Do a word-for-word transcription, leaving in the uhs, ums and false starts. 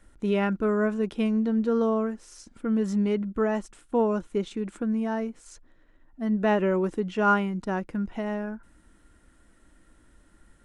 The emperor of the kingdom Dolorous, from his mid-breast forth issued from the ice, and better with a giant I compare.